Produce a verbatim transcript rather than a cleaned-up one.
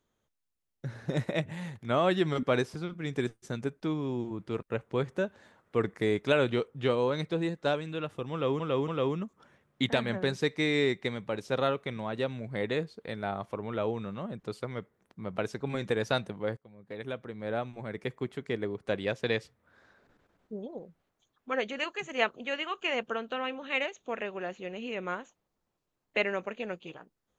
No, oye, me parece súper interesante tu, tu respuesta, porque claro, yo, yo en estos días estaba viendo la Fórmula uno, la uno, la uno, y también Ajá. pensé que, que me parece raro que no haya mujeres en la Fórmula uno, ¿no? Entonces me, me parece como interesante, pues como que eres la primera mujer que escucho que le gustaría hacer eso. Uh. Bueno, yo digo que sería, yo digo que de pronto no hay mujeres por regulaciones y demás, pero no porque no quieran.